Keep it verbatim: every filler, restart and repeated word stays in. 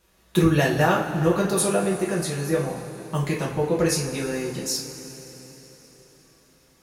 Trulala no cantó solamente canciones de amor, aunque tampoco prescindió de ellas.